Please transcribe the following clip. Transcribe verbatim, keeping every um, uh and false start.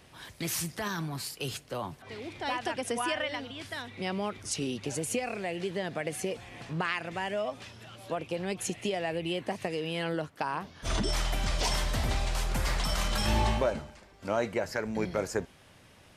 Necesitábamos esto. ¿Te gusta Cada esto, que se cual... cierre la grieta? Mi amor, sí, que se cierre la grieta me parece bárbaro, porque no existía la grieta hasta que vinieron los K. Bueno, no hay que hacer muy perceptivo.